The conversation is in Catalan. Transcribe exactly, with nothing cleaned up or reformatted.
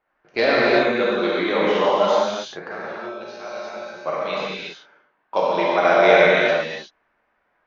Què havien de prohibir els homes que cada u caçara sense permís, com li pareguera més?